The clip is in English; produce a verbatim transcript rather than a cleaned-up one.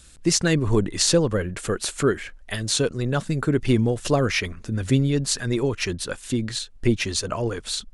This neighbourhood is celebrated for its fruit, and certainly nothing could appear more flourishing than the vineyards and the orchards of figs, peaches and olives.